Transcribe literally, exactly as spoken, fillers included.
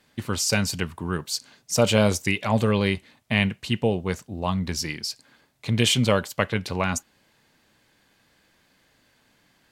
for sensitive groups, such as the elderly and people with lung disease. Conditions are expected to last